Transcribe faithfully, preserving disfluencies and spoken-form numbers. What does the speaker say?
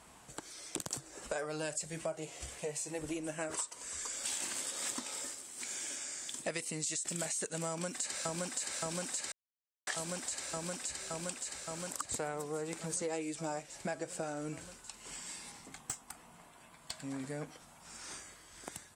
Better alert everybody. Yes, anybody in the house. Everything's just a mess at the moment. Moment, moment, moment, moment, moment, moment. So as you can see, I use my megaphone. Here we go.